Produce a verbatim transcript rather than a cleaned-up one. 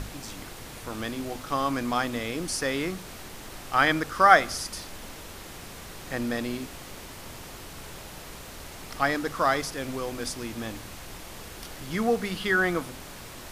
For many will come in my name, saying, I am the Christ, and many, I am the Christ, and will mislead many. You will be hearing of